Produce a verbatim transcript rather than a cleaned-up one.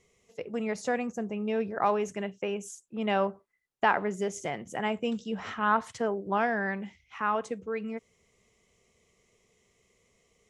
when you're starting something new, you're always going to face, you know, that resistance. And I think you have to learn how to bring your